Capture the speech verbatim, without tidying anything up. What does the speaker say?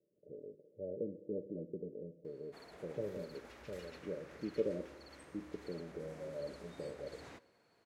uh, and just like it also. So, uh, yeah, keep it up, keep the thing going on, and all that.